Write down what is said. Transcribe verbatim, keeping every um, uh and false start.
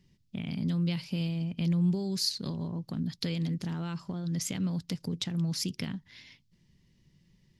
en un viaje en un bus o cuando estoy en el trabajo, donde sea, me gusta escuchar música